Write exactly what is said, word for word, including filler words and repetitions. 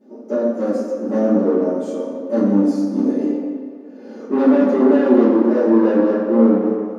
ezt vándorlása egész idején. Ugye, mert én eljöttük elhullani a bolygót,